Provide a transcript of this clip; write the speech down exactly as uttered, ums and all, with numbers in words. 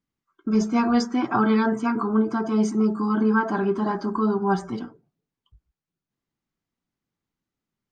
Besteak beste, aurrerantzean Komunitatea izeneko orri bat argitaratuko dugu astero.